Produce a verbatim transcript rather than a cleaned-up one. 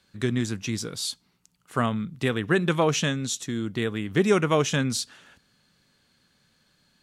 good news of Jesus. From daily written devotions to daily video devotions,